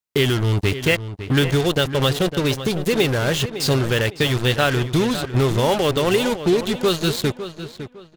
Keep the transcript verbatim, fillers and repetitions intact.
Et le long des quais, le bureau d'information touristique déménage. Son nouvel accueil ouvrira le douze novembre dans les locaux du poste de secours.